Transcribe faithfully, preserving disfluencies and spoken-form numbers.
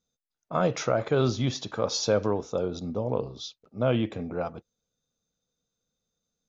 Eye trackers used to cost several thousand dollars, but now you can grab a